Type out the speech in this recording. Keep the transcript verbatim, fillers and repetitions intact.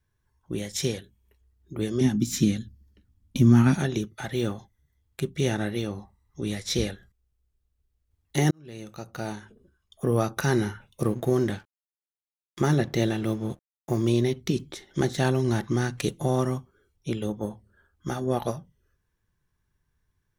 wiye acel dwe me abicel i mwaka alip aryo ki pyeraryo wiye acel. En oleyo kaka Ruacana Rugunda ma latelo lobo omine tic macalo ngat ma ki oro i lobo ma woko